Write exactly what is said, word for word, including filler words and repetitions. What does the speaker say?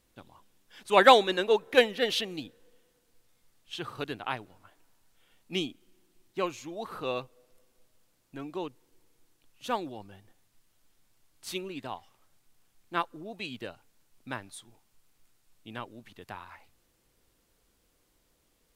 那么，主啊，让我们能够更认识你是何等的爱我们，你要如何能够让我们经历到那无比的满足，你那无比的大爱。